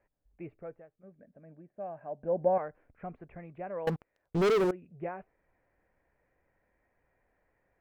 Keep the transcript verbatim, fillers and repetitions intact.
these protest movements. I mean, we saw how Bill Barr, Trump's attorney general, literally gassed